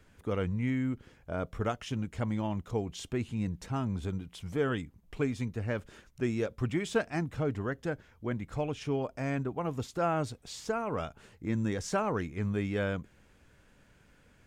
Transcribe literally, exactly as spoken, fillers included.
We've got a new uh, production coming on called Speaking in Tongues, and it's very pleasing to have the uh, producer and co-director Wendy Collishaw and one of the stars, Sarah, in the Asari in the. Uh,